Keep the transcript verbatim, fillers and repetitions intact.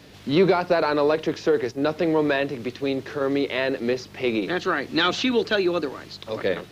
You got that on Electric Circus. Nothing romantic between Kermie and Miss Piggy. That's right. Now she will tell you otherwise. Okay.